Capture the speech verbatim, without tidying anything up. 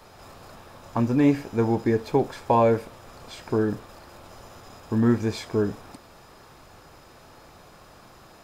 Underneath there will be a Torx five screw. Remove this screw.